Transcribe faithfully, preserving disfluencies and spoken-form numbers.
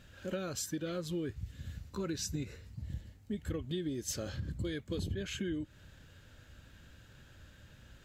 rast i razvoj korisnih mikrogljivica koje pospješuju